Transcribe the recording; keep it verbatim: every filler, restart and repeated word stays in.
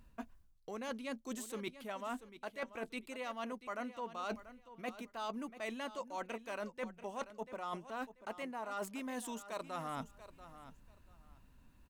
ਉਨ੍ਹਾਂ ਦੀਆਂ ਕੁੱਝ ਸਮੀਖਿਆਵਾਂ ਅਤੇ ਪ੍ਰਤੀਕਿਰਿਆਵਾਂ ਨੂੰ ਪੜ੍ਹਨ ਤੋਂ ਬਾਅਦ, ਮੈਂ ਕਿਤਾਬ ਨੂੰ ਪਹਿਲਾਂ ਤੋਂ ਆਰਡਰ ਕਰਨ 'ਤੇ ਬਹੁਤ ਉਪਰਾਮਤਾ ਅਤੇ ਨਾਰਾਜ਼ਗੀ ਮਹਿਸੂਸ ਕਰਦਾ ਹਾਂ।